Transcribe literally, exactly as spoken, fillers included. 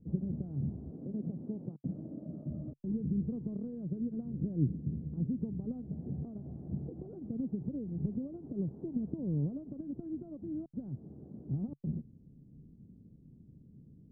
en esta, en estas copas. Y el filtró Correa, se viene el Ángel, así con Balanta. Ahora, con Balanta no se frenen, porque Balanta los come a todos. Balanta también está gritando, pide.